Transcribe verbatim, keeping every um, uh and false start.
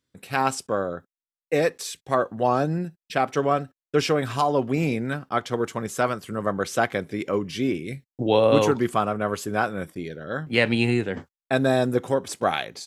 Casper, It Part One, Chapter One. They're showing Halloween, October twenty-seventh through November second, the O G. Whoa. Which would be fun. I've never seen that in a theater. Yeah, me either. And then The Corpse Bride